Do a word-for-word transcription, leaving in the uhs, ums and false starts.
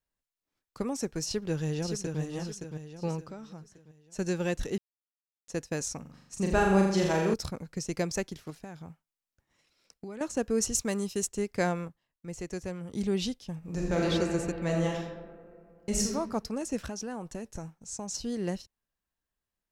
Comment c'est possible de réagir de cette manière? Ou encore, ça devrait être évident de cette façon. Ce n'est pas à moi de dire à l'autre que c'est comme ça qu'il faut faire. Ou alors ça peut aussi se manifester comme « mais c'est totalement illogique de faire les choses de cette manière ». Et souvent, quand on a ces phrases-là en tête, s'ensuit l'affirmation